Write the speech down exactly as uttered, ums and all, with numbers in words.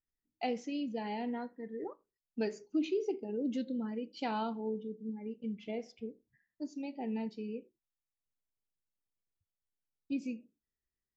ऐसे ही जाया ना कर रहे हो। बस खुशी से करो, जो तुम्हारी चाह हो, जो तुम्हारी इंटरेस्ट हो, उसमें करना चाहिए। किसी